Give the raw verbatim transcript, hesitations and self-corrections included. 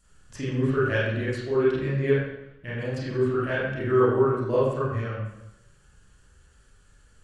T. Ruffert had to be exported to India, and Nancy Ruffert happened to hear a word of love from him.